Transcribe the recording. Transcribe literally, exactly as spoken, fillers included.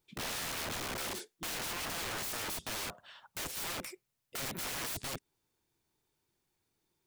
I think